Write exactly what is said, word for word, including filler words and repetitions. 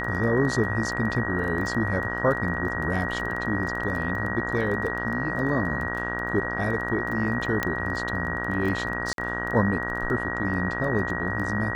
Those of his contemporaries who have hearkened with rapture to his playing have declared that he alone could adequately interpret his tone creations, or make perfectly intelligible his method.